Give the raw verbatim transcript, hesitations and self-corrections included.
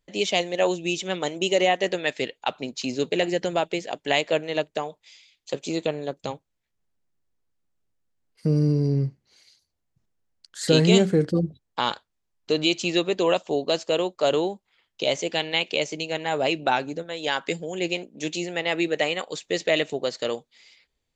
है, शायद मेरा उस बीच में मन भी करे आता है, तो मैं फिर अपनी चीजों पे लग जाता हूँ, वापस अप्लाई करने लगता हूँ, सब चीजें करने लगता हूँ। हम्म। ठीक सही है। है फिर तो। हाँ, तो ये चीजों पे थोड़ा फोकस करो करो, कैसे करना है कैसे नहीं करना है भाई, बाकी तो मैं यहाँ पे हूँ, लेकिन जो चीज मैंने अभी बताई ना उस पे पहले फोकस करो।